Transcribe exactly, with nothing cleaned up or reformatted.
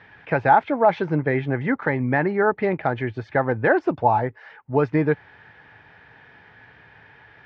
Because after Russia's invasion of Ukraine, many European countries discovered their supply was neither